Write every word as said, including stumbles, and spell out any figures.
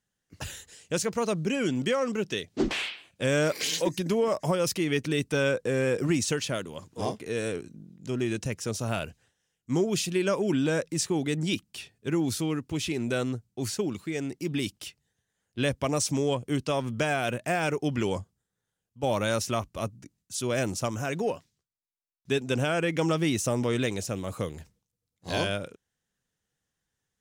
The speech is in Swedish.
Jag ska prata brunbjörn, Brutti. Eh, och då har jag skrivit lite eh, research här då. Ja. Och eh, då lyder texten så här. Mors lilla Olle i skogen gick, rosor på kinden och solsken i blick. Läpparna små utav bär är och blå. Bara jag slapp att så ensam här gå. Den, den här gamla visan var ju länge sedan man sjöng. Ja. Eh,